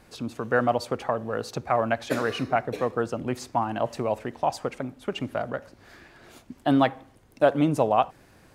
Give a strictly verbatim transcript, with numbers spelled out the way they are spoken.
systems for bare metal switch hardwares to power next generation packet brokers and leaf spine L two L three cloth switching, switching fabrics. And like, that means a lot.